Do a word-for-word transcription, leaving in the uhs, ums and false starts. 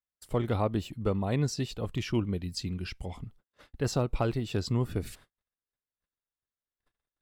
In dieser Folge habe ich über meine Sicht auf die Schulmedizin gesprochen. Deshalb halte ich es nur für